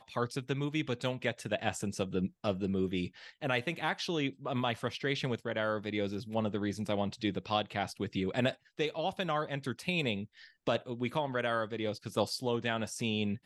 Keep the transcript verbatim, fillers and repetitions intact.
parts of the movie, but don't get to the essence of the of the movie. And I think actually my frustration with Red Arrow videos is one of the reasons I want to do the podcast with you. And they often are entertaining, but we call them Red Arrow videos because they'll slow down a scene